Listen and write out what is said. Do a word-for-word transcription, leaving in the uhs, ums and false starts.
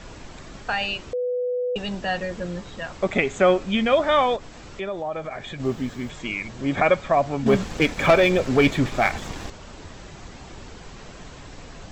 fight even better than the show. Okay, so you know how in a lot of action movies we've seen, we've had a problem with it cutting way too fast.